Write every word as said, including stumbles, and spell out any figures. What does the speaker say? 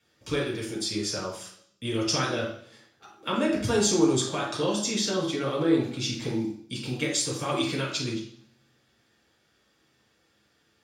completely different to yourself. You know, trying to, and maybe playing someone who's quite close to yourself. Do you know what I mean? Because you can you can get stuff out. You can actually